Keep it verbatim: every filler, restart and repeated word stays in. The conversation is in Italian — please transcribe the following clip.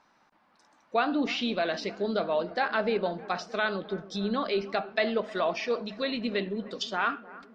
Quando usciva la seconda volta aveva un pastrano turchino e il cappello floscio, di quelli di velluto, sa?